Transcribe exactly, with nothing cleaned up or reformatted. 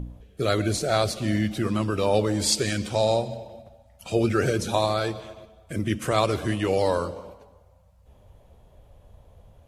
that I would just ask you to remember to always stand tall, hold your heads high, and be proud of who you are.